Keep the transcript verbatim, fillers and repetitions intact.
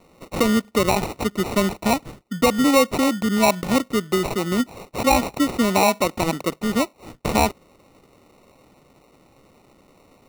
संयुक्त राष्ट्र की संस्था डब्ल्यू एच ओ दुनिया भर के देशों में स्वास्थ्य सेवाओं पर काम करती है।